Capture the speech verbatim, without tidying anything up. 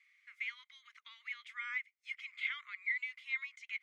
Available with all-wheel drive, you can count on your new Camry to get